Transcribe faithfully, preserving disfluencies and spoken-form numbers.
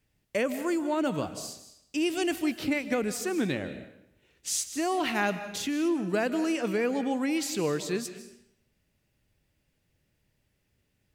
Every one of us, even if we can't go to seminary, still have two readily available resources